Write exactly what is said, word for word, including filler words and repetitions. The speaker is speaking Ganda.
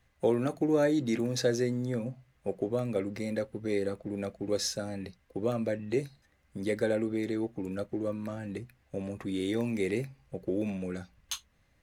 Olunaku lwa Eid lunsaze nnyo okuba nga lugenda kubeera ku lunaku lwa Sunday kuba mbadde njagala lubeerewo ku lunaku lwa Monday omuntu yeeyongere okuwummula.